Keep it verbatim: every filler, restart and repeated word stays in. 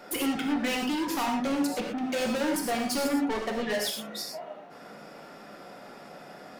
include drinking fountains, picnic tables, benches, and portable restrooms.